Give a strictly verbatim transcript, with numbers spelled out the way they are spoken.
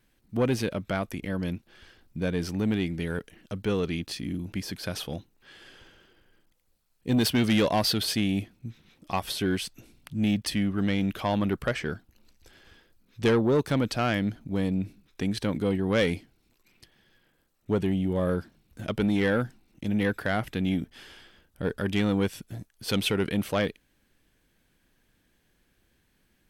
What is it about the airmen that is limiting their ability to be successful? In this movie, you'll also see officers need to remain calm under pressure. There will come a time when things don't go your way. Whether you are up in the air in an aircraft and you are, are dealing with some sort of in-flight